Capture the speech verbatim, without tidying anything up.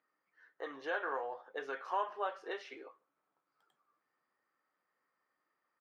in general is a complex issue.